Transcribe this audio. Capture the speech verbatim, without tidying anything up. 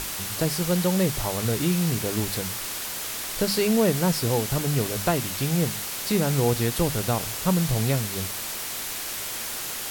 在四分钟内跑完了一英里的路程。这是因为那时候他们有了代理经验，既然罗杰做得到，他们同样也